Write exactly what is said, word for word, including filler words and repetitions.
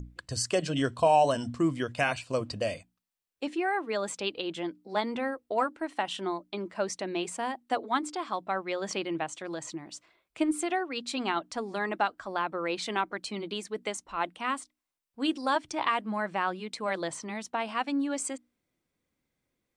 to schedule your call and prove your cash flow today. If you're a real estate agent, lender, or professional in Costa Mesa that wants to help our real estate investor listeners, consider reaching out to learn about collaboration opportunities with this podcast. We'd love to add more value to our listeners by having you assist.